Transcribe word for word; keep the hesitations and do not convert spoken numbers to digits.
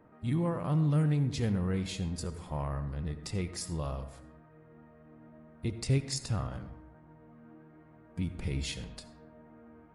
You are unlearning generations of harm, and it takes love. It takes time. Be patient.